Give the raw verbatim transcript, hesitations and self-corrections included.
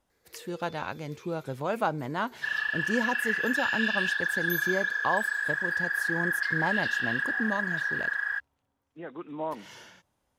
Führer der Agentur Revolvermänner und die hat sich unter anderem spezialisiert auf Reputationsmanagement. Guten Morgen, Herr Schulert. Ja, guten Morgen.